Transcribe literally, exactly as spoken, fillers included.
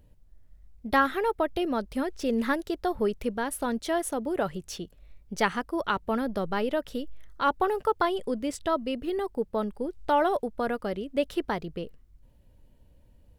ଡାହାଣ ପଟେ ମଧ୍ୟ ଚିହ୍ନାଙ୍କିତ ହୋଇଥିବା ସଞ୍ଚୟସବୁ ରହିଛି, ଯାହାକୁ ଆପଣ ଦବାଇ ରଖି ଆପଣଙ୍କ ପାଇଁ ଉଦ୍ଦିଷ୍ଟ ବିଭିନ୍ନ କୁପନ୍‌କୁ ତଳ ଉପର କରି ଦେଖିପାରିବେ ।